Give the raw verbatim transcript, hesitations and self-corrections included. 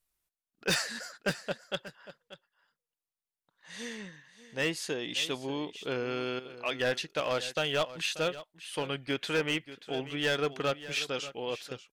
Neyse işte bu e, gerçekten ağaçtan yapmışlar. Sonra götüremeyip olduğu yerde bırakmışlar o atı.